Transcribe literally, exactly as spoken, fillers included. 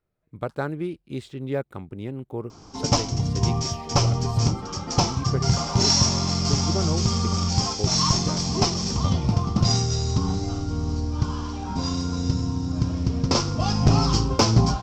برطانوی ایسٹ انڈیا کمپنیَن کوٚر سداہِمہِ صٔدی کِس شروعاتس منٛز دِلی پٮ۪ٹھ قبضہٕ تہٕ یہِ بنوو تِمن بوٚڑ تجارتی امپائر۔